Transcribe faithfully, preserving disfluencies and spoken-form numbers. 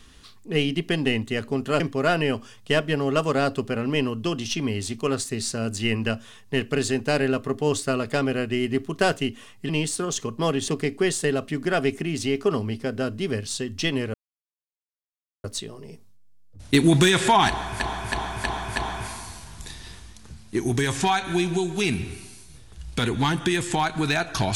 e i dipendenti a contratto temporaneo che abbiano lavorato per almeno dodici mesi con la stessa azienda. Nel presentare la proposta alla Camera dei Deputati, il ministro Scott Morrison che questa è la più grave crisi economica da diverse generazioni. It will be a fight. It will be a fight we will win, but it won't be a fight without cost.